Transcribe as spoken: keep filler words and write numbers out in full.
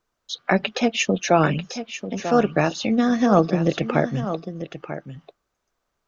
Architectural drawings and photographs are now held in the department.